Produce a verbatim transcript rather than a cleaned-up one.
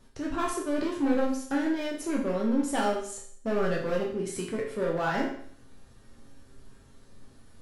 To the possibility of motives unanswerable in themselves, though unavoidably secret for a while?